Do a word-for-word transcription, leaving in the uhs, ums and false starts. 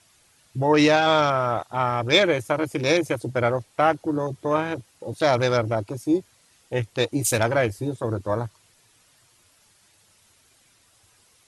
Voy a, a ver esa resiliencia, superar obstáculos, todas, o sea, de verdad que sí, este, y ser agradecido sobre todas las